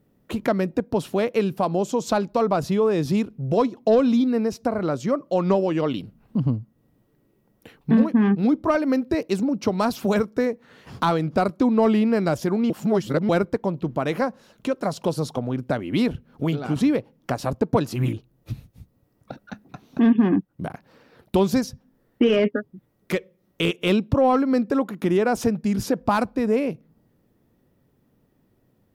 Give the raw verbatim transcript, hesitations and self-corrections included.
lógicamente pues fue el famoso salto al vacío de decir, ¿voy all in en esta relación o no voy all in? Uh-huh. Muy, uh-huh. muy probablemente es mucho más fuerte aventarte un all in en hacer un muy fuerte con tu pareja que otras cosas como irte a vivir o inclusive claro. casarte por el civil. Uh-huh. Entonces, sí, eso. Que, eh, él probablemente lo que quería era sentirse parte de.